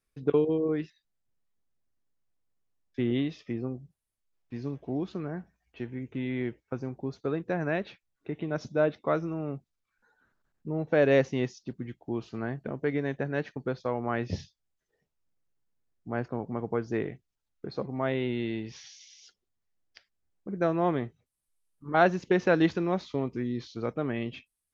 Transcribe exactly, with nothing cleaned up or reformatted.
Dois, fiz, fiz um, fiz um curso, né? Tive que fazer um curso pela internet, porque aqui na cidade quase não, não oferecem esse tipo de curso, né? Então eu peguei na internet com o pessoal mais, mais, como como é que eu posso dizer? Pessoal mais, como é que dá o nome? Mais especialista no assunto, isso, exatamente.